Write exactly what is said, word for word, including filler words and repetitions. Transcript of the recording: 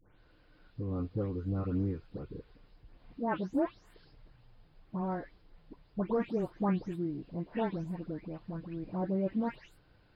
Ronfeld is not amused by this. Yeah, the books are a great deal of fun to read, and children have a great deal of fun to read. Are they as much